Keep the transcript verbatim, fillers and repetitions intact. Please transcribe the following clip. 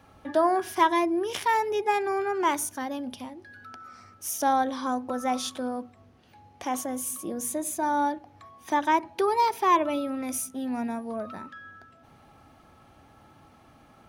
مردم فقط میخندیدن و اونو مسخره میکردن. سالها گذشت و پس از سی و سه سال فقط دو نفر به یونس ایمان آوردن.